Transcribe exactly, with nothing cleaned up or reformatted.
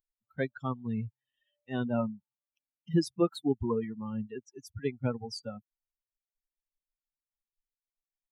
Craig Conley, and um, his books will blow your mind. It's it's pretty incredible stuff.